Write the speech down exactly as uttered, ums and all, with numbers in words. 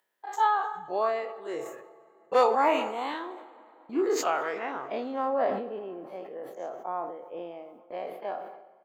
Top, boy, listen. But right now, you can start right now. And you know what? You didn't even take a step farther, and that step